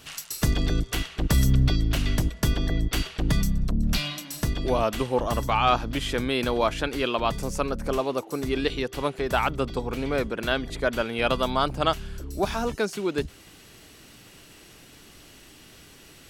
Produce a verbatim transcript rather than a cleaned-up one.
waa duhur arbacaah bisha Mayna waa shan iyo labaatan sanadka labada kun iyo lix iyo tobanka idaacadda duhurnimo ee barnaamijka dhalinyarada maantana waxa halkan si wada